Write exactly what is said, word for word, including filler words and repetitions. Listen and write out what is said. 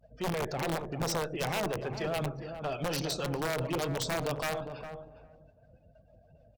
فيما يتعلق بمسألة إعادة اتهام مجلس النواب بالمصادقة